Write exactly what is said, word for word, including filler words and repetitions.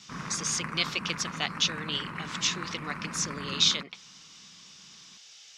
It's the significance of that journey of truth and reconciliation.